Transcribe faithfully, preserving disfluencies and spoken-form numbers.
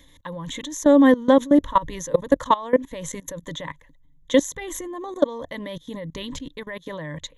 I want you to sew my lovely poppies over the collar and facings of the jacket, just spacing them a little and making a dainty irregularity.